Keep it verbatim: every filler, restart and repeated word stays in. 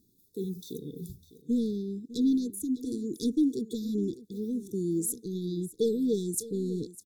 Thank you. Yeah, I mean, it's something, I think, again, all of these are areas where